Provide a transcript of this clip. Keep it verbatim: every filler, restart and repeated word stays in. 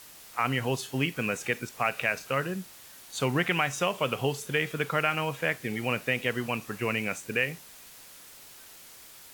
I'm your host, Philippe, and let's get this podcast started. So Rick and myself are the hosts today for the Cardano Effect, and we want to thank everyone for joining us today.